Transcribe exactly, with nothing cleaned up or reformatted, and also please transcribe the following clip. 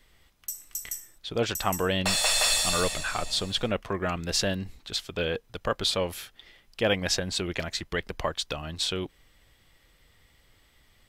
So there's a tambourine and our open hat. So I'm just going to program this in just for the, the purpose of getting this in so we can actually break the parts down. So